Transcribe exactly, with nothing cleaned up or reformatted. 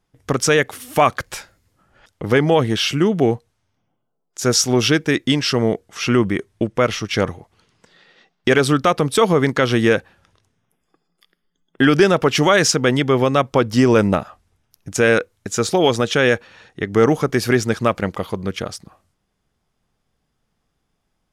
про це як факт. Вимоги шлюбу – це служити іншому в шлюбі у першу чергу. І результатом цього, він каже, є людина почуває себе, ніби вона поділена. І це, це слово означає, якби рухатись в різних напрямках одночасно.